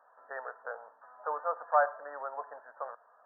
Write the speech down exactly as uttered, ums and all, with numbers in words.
Jamerson. So it was no surprise to me when looking through some of